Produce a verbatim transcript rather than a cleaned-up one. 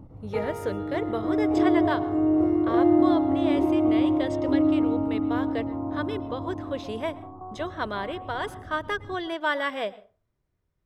यह सुनकर बहुत अच्छा लगा। आपको अपने ऐसे नए कस्टमर के रूप में पाकर हमें बहुत खुशी है जो हमारे पास खाता खोलने वाला है।